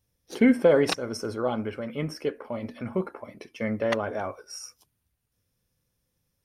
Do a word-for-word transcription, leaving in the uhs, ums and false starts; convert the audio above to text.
Two ferry services run between Inskip Point and Hook Point during daylight hours.